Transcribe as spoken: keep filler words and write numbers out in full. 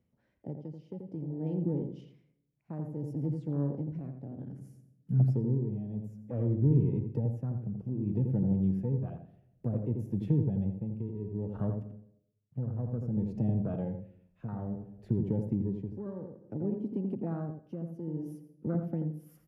that just shifting language has this visceral impact on us. Absolutely, and it's, I agree, it does sound completely different when you say that, but it's the truth, and I think it, it will help, it will help us understand better how to address these issues. Well, what did you think about Jess's reference